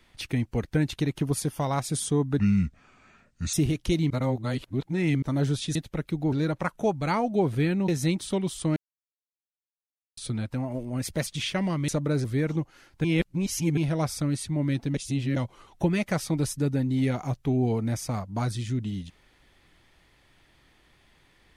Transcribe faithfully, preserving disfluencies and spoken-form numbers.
que é importante, queria que você falasse sobre esse requerimento está na justiça para que o governo, para cobrar o governo apresente soluções. Isso, né? Tem uma, uma espécie de chamamento ao governo em cima em relação a esse momento em geral. Como é que a ação da cidadania atuou nessa base jurídica?